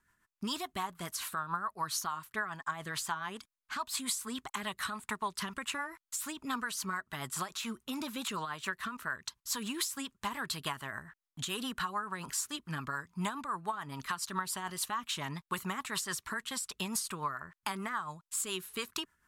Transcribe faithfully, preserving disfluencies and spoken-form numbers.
Need a bed that's firmer or softer on either side? Helps you sleep at a comfortable temperature? Sleep Number smart beds let you individualize your comfort, so you sleep better together. J D Power ranks Sleep Number number one in customer satisfaction with mattresses purchased in-store. And now, save fifty percent